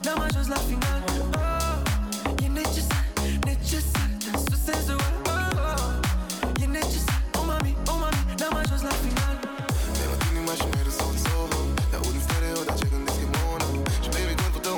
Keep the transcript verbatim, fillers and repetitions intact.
N-am ajuns la final. Oh, e necesar, necesar, dansul senzual. Oh, oh, e necesar, oh mami, oh mami, n-am ajuns la final. Mi-am luat inima și mereu sau în solo. Te aud în stereo, dar ce gândesc e mono. Și baby, corpul tău